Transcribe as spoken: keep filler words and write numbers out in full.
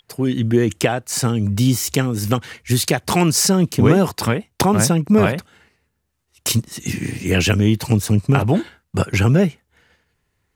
quatre, cinq, dix, quinze, vingt, jusqu'à trente-cinq oui. meurtres. Oui. trente-cinq ouais. meurtres. Ouais. Il n'y a jamais eu trente-cinq meurtres. Ah bon ? Bah, jamais.